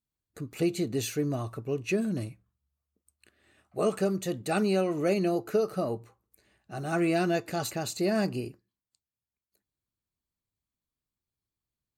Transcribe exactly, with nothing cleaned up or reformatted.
completed this remarkable journey. Welcome to Daniel Reno Kirkhope and Ariana Castiaghi.